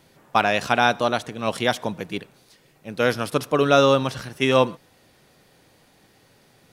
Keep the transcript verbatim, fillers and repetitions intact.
para dejar a todas las tecnologías competir. Entonces, nosotros, por un lado, hemos ejercido